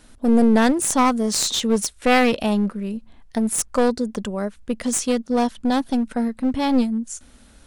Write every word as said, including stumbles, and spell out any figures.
When the nun saw this she was very angry, and scolded the dwarf because he had left nothing for her companions.